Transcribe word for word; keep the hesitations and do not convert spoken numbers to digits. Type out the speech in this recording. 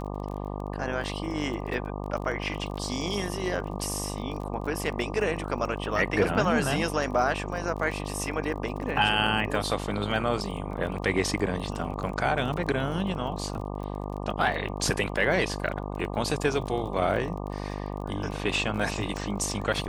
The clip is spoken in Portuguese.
Cara, eu acho que é a partir de quinze a vinte e cinco, uma coisa assim, é bem grande o camarote lá. É Tem grande, os menorzinhos, né? Lá embaixo, mas a parte de cima ali é bem grande. Ah, né? Então só fui nos menorzinhos. Eu não peguei esse grande, então. Então, caramba, é grande, nossa. Então, é, você tem que pegar esse, cara. Porque com certeza o povo vai. E fechando ali vinte e cinco, acho que